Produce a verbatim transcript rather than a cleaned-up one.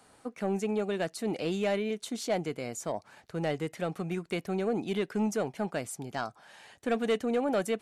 경쟁력을 갖춘 에이알을 출시한 데 대해서 도널드 트럼프 미국 대통령은 이를 긍정 평가했습니다. 트럼프 대통령은 어제